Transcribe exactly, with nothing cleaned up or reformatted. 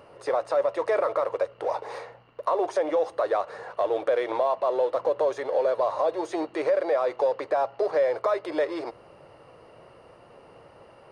Saivat jo kerran karkotettua. Aluksen johtaja, alun perin maapallolta kotoisin oleva Hajusintti Herne aikoo pitää puheen kaikille ihmisille.